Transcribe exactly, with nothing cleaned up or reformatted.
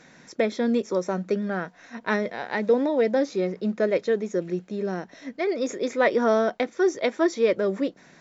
special needs or something lah. I I I don't know whether she has intellectual disability lah. Then it's it's like her at first at first she had a weak